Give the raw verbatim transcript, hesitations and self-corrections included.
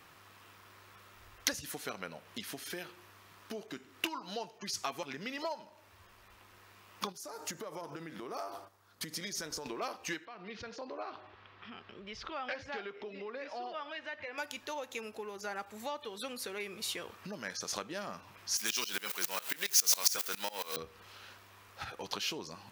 Qu'est-ce qu'il faut faire maintenant? Il faut faire pour que tout le monde puisse avoir les minimums. Comme ça, tu peux avoir deux mille dollars, tu utilises cinq cents dollars, tu épargnes mille cinq cents dollars. Est-ce que les Congolais ont... Non, mais ça sera bien. Si les jours je deviens président de la République, ça sera certainement euh, autre chose. Hein.